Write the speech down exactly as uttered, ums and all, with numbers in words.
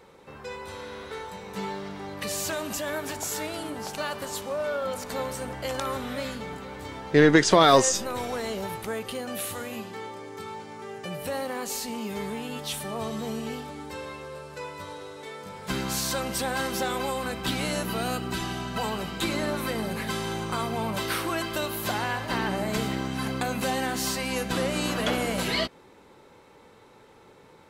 Give me big smiles. No way of breaking free. And then I see you reach for me. Sometimes I wanna give up, wanna give in, I wanna quit the fight. And then I see you, baby.